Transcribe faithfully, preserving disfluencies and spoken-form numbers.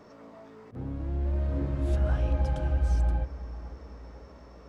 Flight test.